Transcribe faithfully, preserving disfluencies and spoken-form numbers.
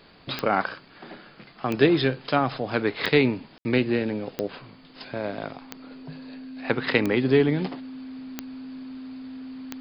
Vraag. Aan deze tafel heb ik geen mededelingen of uh, heb ik geen mededelingen.